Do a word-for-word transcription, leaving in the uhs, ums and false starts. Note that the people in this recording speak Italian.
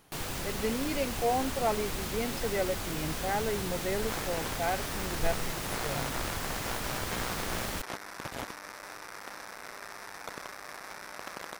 Per venire incontro alle esigenze della clientela, il modello può optare con diverse opzioni.